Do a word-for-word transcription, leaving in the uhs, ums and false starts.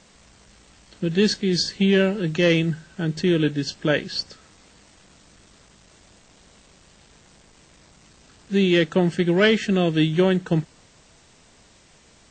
The disk is here again anteriorly displaced. The uh, configuration of the joint comp